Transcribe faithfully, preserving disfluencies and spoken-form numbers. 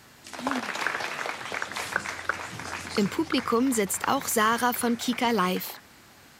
Im Publikum sitzt auch Sarah von Kika Live.